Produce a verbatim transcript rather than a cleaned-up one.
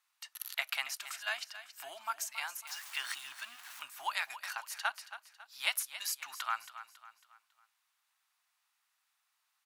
Erkennst du vielleicht, wo Max Ernst gerieben und wo er gekratzt hat? Jetzt bist du dran.